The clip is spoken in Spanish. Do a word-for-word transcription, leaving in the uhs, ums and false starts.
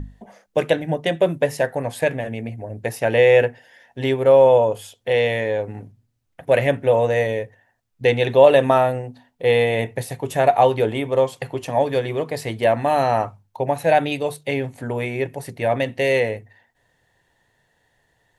porque al mismo tiempo empecé a conocerme a mí mismo, empecé a leer libros, eh, por ejemplo, de Daniel Goleman, eh, empecé a escuchar audiolibros, escuché un audiolibro que se llama Cómo hacer amigos e influir positivamente